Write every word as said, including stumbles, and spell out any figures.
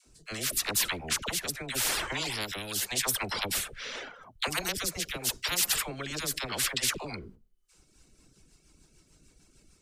Nichts erzwingen. Sprich aus dem Gefühl heraus, nicht aus dem Kopf. Und wenn etwas nicht ganz passt, formulier das dann auch für dich um.